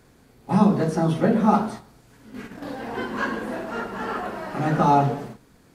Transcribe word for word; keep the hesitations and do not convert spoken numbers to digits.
Wow, that sounds red hot. And I thought,